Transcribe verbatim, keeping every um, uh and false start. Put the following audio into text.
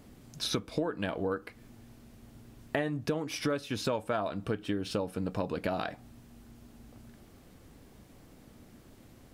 support network, and don't stress yourself out and put yourself in the public eye.